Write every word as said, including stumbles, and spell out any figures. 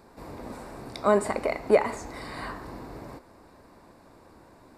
One second, yes.